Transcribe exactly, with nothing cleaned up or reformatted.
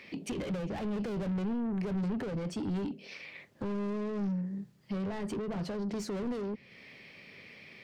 Chị lại để cho anh ấy từ gần đến gần đến cửa nhà chị. ừ, Thế là chị mới bảo cho đi xuống thì